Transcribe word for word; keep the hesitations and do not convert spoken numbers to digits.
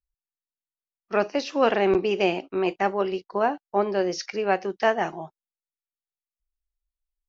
Prozesu horren bide metabolikoa ondo deskribatuta dago.